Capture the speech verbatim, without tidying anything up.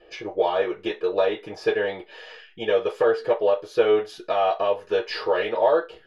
why it would get delayed, considering, you know, the first couple episodes uh, of the train arc